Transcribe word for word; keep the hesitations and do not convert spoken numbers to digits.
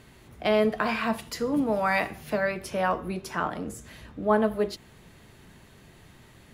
And I have two more fairy tale retellings, one of which